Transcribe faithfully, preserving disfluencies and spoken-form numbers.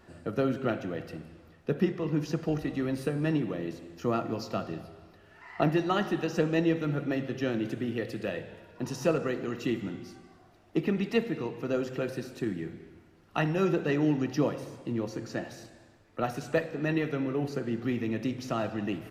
of those graduating, the people who've supported you in so many ways throughout your studies. I'm delighted that so many of them have made the journey to be here today and to celebrate your achievements. It can be difficult for those closest to you. I know that they all rejoice in your success, but I suspect that many of them will also be breathing a deep sigh of relief